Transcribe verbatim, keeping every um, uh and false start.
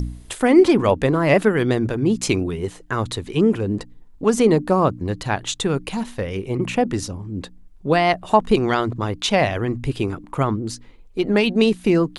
Friendly robin I ever remember meeting with, out of England, was in a garden attached to a café in Trebizond, where, hopping round my chair and picking up crumbs, it made me feel